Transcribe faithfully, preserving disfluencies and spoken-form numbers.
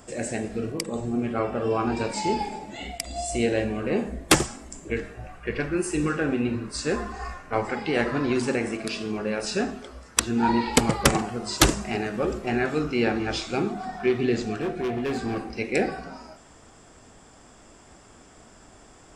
Assign করব। প্রথমে আমি রাউটার ওয়ানে যাচ্ছি, সিএলআই মোডে। গ্রেটার দেন সিম্বলটার মিনিং হচ্ছে রাউটারটি এখন ইউজার এক্সিকিউশন মোডে আছে, এজন্য আমি আমার কমান্ড হচ্ছে এনেবল। এনেবল দিয়ে আমি আসলাম প্রিভিলেজ মোডে। প্রিভিলেজ মোড থেকে